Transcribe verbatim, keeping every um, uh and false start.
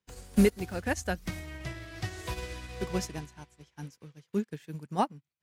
Mit Nicole Köster. Ich begrüße ganz herzlich Hans-Ulrich Rühlke. Schönen guten Morgen.